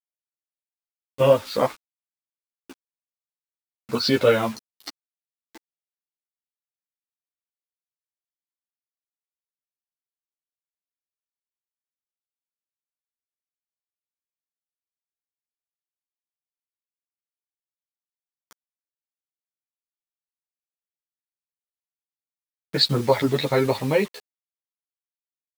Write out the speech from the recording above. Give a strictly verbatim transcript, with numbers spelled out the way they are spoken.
اه صح، بسيطة يا عم. اسم البحر اللي بيطلق عليه البحر الميت؟